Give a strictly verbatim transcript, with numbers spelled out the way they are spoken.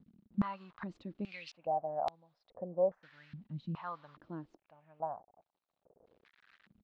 Maggie pressed her fingers together almost convulsively as she held them clasped on her lap.